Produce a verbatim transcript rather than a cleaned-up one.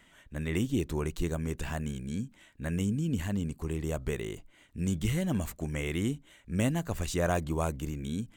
na nĩ rĩigĩtwo rĩkĩgamĩte hanini na nĩ inini hanini kũrĩ rĩa mbere. Ningĩ hena mabuku merĩ mena kaba cia rangi wa ngirini